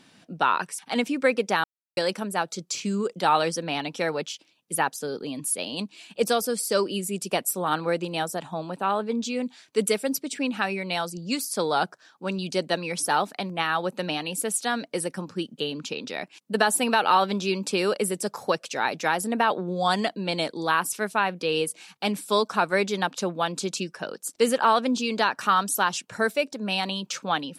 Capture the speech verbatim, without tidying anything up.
box. And if you break it down, it really comes out to two dollars a manicure, which is absolutely insane. It's also so easy to get salon-worthy nails at home with Olive and June. The difference between how your nails used to look when you did them yourself and now with the Mani system is a complete game changer. The best thing about Olive and June too is it's a quick dry. Dries in about one minute, lasts for five days, and full coverage in up to one to two coats. Visit olive and june dot com slash perfect mani twenty